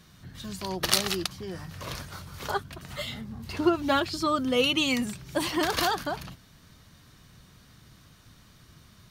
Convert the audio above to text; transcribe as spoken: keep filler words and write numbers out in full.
Just a little lady too. Two obnoxious old ladies.